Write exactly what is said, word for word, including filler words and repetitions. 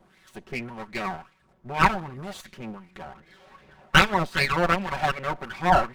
It's the kingdom of God. Well, I don't want to miss the kingdom of God. I want to say, Lord, I want to have an open heart